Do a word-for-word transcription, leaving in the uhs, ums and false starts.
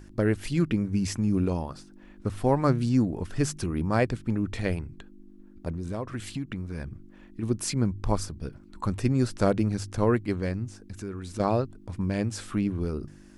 By refuting these new laws, the former view of history might have been retained, but without refuting them, it would seem impossible to continue studying historic events as a result of man's free will.